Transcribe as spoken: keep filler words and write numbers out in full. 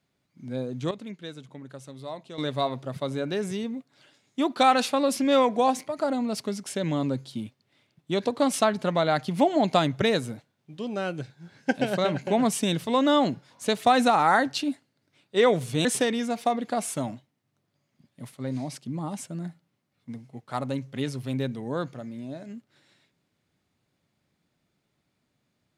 de outra empresa de comunicação visual que eu levava para fazer adesivo. E o cara falou assim, meu, eu gosto pra caramba das coisas que você manda aqui. E eu tô cansado de trabalhar aqui. Vamos montar uma empresa? Do nada. Ele falou, como assim? Ele falou, não, você faz a arte, eu vendo, terceiriza a fabricação. Eu falei, nossa, que massa, né? O cara da empresa, o vendedor, pra mim é...